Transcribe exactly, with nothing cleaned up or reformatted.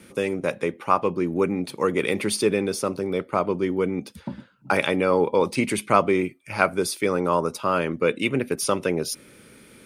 thing that they probably wouldn't, or get interested into something they probably wouldn't. I, I know well, teachers probably have this feeling all the time, but even if it's something as